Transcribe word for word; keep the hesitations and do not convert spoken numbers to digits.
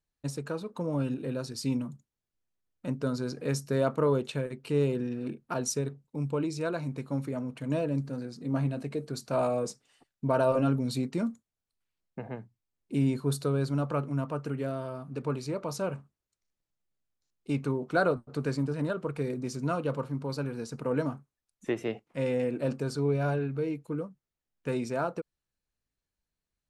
en este caso como el, el asesino. Entonces, este aprovecha de que él, al ser un policía, la gente confía mucho en él. Entonces, imagínate que tú estás varado en algún sitio Ujú. y justo ves una, pra- una patrulla de policía pasar. Y tú, claro, tú te sientes genial porque dices, no, ya por fin puedo salir de ese problema. Sí, sí. Él, él te sube al vehículo, te dice, ah, te